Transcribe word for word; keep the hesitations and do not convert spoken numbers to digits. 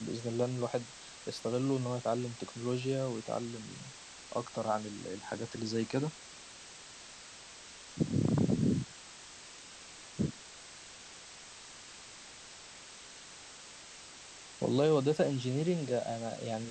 بإذن الله إن الواحد يستغله إن هو يتعلم تكنولوجيا ويتعلم أكتر عن الحاجات اللي زي كده. والله هو data engineering أنا يعني